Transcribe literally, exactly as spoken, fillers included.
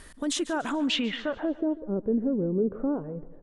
When she got home, she shut herself up in her room and cried.